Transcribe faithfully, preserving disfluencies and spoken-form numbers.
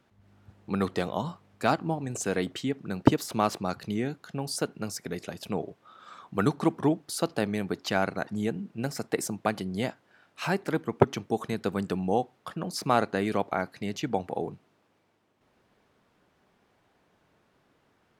មនុស្សទាំងអស់កើតមកមានសេរីភាពនិងភាពស្មើស្មើគ្នាក្នុងសិទ្ធិនិងសេចក្តីថ្លៃថ្នូរមនុស្សគ្រប់រូបសុទ្ធតែមានវិចារណញ្ញាណនិងសតិសម្បជញ្ញៈហើយត្រូវប្រព្រឹត្តចំពោះគ្នាទៅវិញទៅមកក្នុងស្មារតីរាប់អានគ្នាជាបងប្អូន